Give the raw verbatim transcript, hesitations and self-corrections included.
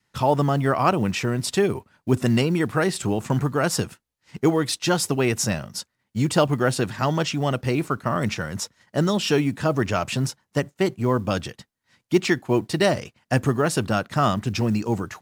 Call them on your auto insurance too with the Name Your Price tool from Progressive. It works just the way it sounds. You tell Progressive how much you want to pay for car insurance, and they'll show you coverage options that fit your budget. Get your quote today at progressive dot com to join the over